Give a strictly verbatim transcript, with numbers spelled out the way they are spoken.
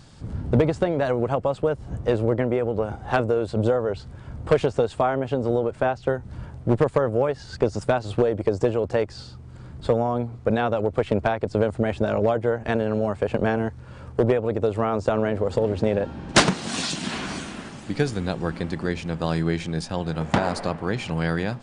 The biggest thing that it would help us with is we're going to be able to have those observers push us those fire missions a little bit faster. We prefer voice because it's the fastest way because digital takes so long, but now that we're pushing packets of information that are larger and in a more efficient manner, we'll be able to get those rounds downrange where soldiers need it. Because the network integration evaluation is held in a vast operational area,